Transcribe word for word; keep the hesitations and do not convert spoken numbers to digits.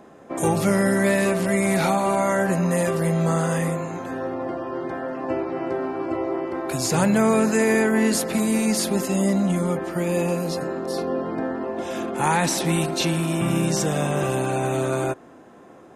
Over every heart and every mind, 'cause I know there is peace within your presence. I speak Jesus.